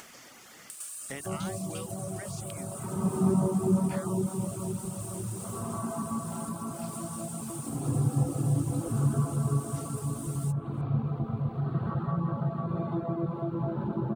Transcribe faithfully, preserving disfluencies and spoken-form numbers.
and I will rescue you.